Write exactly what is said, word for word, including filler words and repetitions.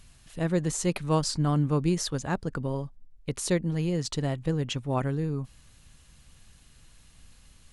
If ever the sic vos non vobis was applicable, it certainly is to that village of Waterloo.